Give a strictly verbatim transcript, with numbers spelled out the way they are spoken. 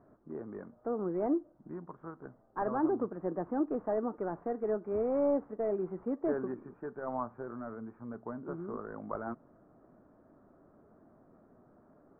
Bien, bien. ¿Todo muy bien? Bien, por suerte. Armando, tu presentación, que sabemos que va a ser, creo que es cerca del diecisiete. El diecisiete vamos a hacer una rendición de cuentas uh-huh. sobre un balance.